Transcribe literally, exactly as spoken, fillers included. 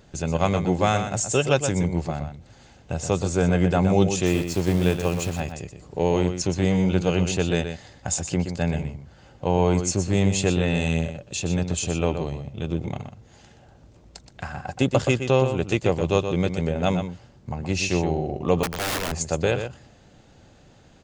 זה נורא מגוון, אז צריך להציג מגוון. לעשות איזה נגיד עמוד שעיצובים לדברים של הייטק, או עיצובים לדברים של עסקים קטנים, או עיצובים של, של נטו של לוגוי, לדוגמה. הטיפ הכי טוב לתיק עבודות באמת אם בן אדם מרגיש שהוא לא בטוח להסתבך,